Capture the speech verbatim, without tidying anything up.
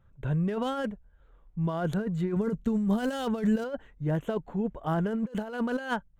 धन्यवाद! माझं जेवण तुम्हाला आवडलं याचा खूप आनंद झाला मला.